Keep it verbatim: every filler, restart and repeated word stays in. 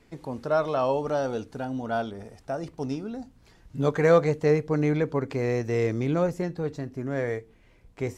Encontrar la obra de Beltrán Morales, ¿está disponible? No creo que esté disponible porque desde mil novecientos ochenta y nueve que